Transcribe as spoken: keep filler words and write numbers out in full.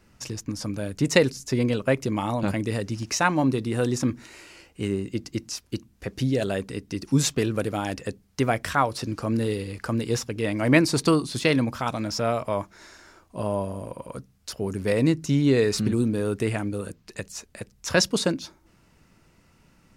som der, de talte til gengæld rigtig meget omkring ja. det her. De gik sammen om det, de havde ligesom et, et, et, et papir eller et, et, et udspil, hvor det var, at, at det var et krav til den kommende, kommende S-regering. Og imens så stod Socialdemokraterne så og, og Trode Vanne, de uh, spillede mm. ud med det her med, at, at, at tres procent